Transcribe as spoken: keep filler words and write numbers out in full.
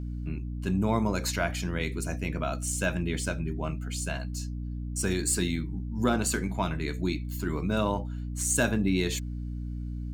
the normal extraction rate was, I think, about seventy or seventy-one percent. So, so you run a certain quantity of wheat through a mill, seventy-ish